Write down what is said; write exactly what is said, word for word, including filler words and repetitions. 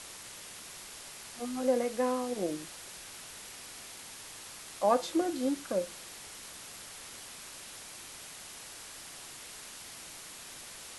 Olha, legal. Ótima dica.